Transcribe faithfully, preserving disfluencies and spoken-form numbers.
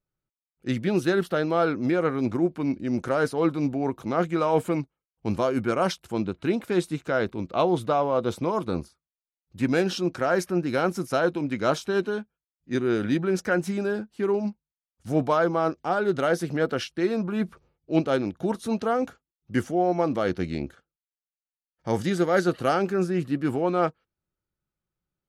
Ich bin selbst einmal mehreren Gruppen im Kreis Oldenburg nachgelaufen und war überrascht von der Trinkfestigkeit und Ausdauer des Nordens. Die Menschen kreisten die ganze Zeit um die Gaststätte, ihre Lieblingskantine herum, wobei man alle dreißig Meter stehen blieb und einen kurzen trank, bevor man weiterging. Auf diese Weise tranken sich die Bewohner